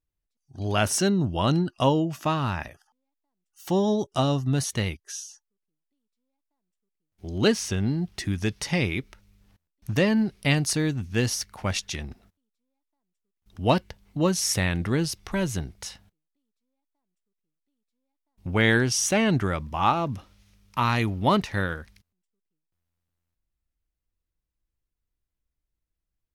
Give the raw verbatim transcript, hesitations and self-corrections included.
Lesson one oh five. Full of mistakes. Listen to the tape, then answer this question. What was Sandra's present? Where's Sandra, Bob? I want her.